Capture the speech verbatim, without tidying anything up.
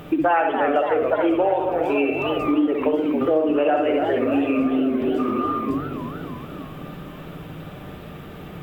i pari per la festa di Monza e i conduttori veramente